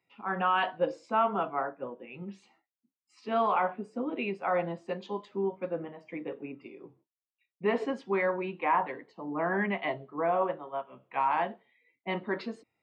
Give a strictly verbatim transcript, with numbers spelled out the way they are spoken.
are not the sum of our buildings, still our facilities are an essential tool for the ministry that we do. This is where we gather to learn and grow in the love of God and participate